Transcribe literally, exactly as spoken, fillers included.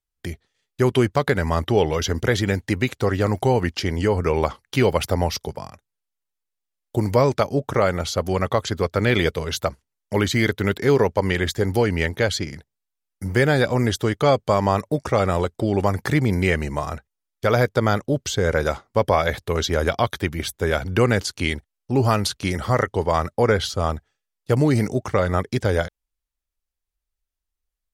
joutui pakenemaan tuolloisen presidentti Viktor Janukovytsin johdolla Kiovasta Moskovaan. Kun valta Ukrainassa vuonna kaksituhattaneljätoista oli siirtynyt eurooppamielisten voimien käsiin, Venäjä onnistui kaappaamaan Ukrainalle kuuluvan Krimin niemimaan ja lähettämään upseereja, vapaaehtoisia ja aktivisteja Donetskiin, Luhanskiin, Harkovaan, Odessaan ja muihin Ukrainan itä- ja